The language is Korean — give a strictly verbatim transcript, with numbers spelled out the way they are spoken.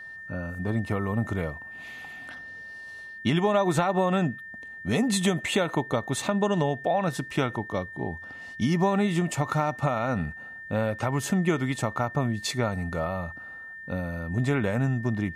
어, 내린 결론은 그래요. 일 번하고 사 번은 왠지 좀 피할 것 같고 삼 번은 너무 뻔해서 피할 것 같고 이 번이 좀 적합한 에, 답을 숨겨두기 적합한 위치가 아닌가 에, 문제를 내는 분들이